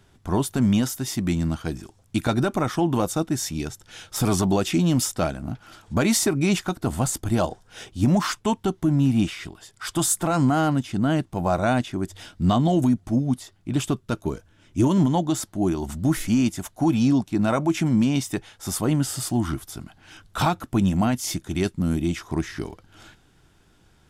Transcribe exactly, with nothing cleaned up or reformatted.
просто места себе не находил. И когда прошел двадцатый съезд с разоблачением Сталина, Борис Сергеевич как-то воспрял. Ему что-то померещилось, что страна начинает поворачивать на новый путь или что-то такое. И он много спорил в буфете, в курилке, на рабочем месте со своими сослуживцами. Как понимать секретную речь Хрущева?